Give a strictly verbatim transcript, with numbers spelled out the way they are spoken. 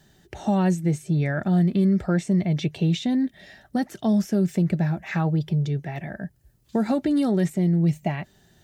pause this year on in-person education, let's also think about how we can do better. We're hoping you'll listen with that